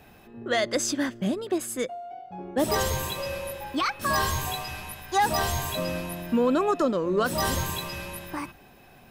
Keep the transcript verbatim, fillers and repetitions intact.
私はフェニベス。私やっほーよ。物事の上っ